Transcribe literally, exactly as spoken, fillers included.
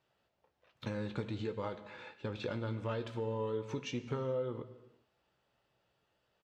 Äh, ich könnte hier aber halt, hier habe ich die anderen White Wall, Fuji Pearl,